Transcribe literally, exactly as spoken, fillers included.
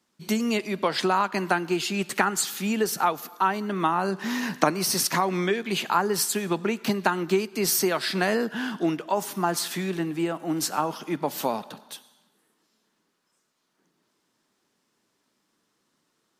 Dinge überschlagen, dann geschieht ganz vieles auf einmal, dann ist es kaum möglich, alles zu überblicken, dann geht es sehr schnell und oftmals fühlen wir uns auch überfordert.